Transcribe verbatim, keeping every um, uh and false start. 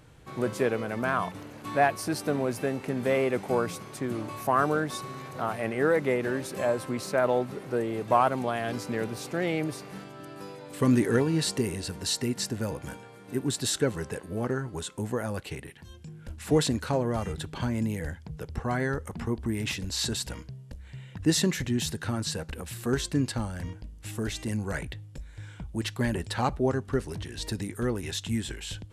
legitimate amount. That system was then conveyed, of course, to farmers uh, and irrigators as we settled the bottomlands near the streams. From the earliest days of the state's development, it was discovered that water was overallocated, forcing Colorado to pioneer the prior appropriation system. This introduced the concept of first in time, first in right, which granted top water privileges to the earliest users.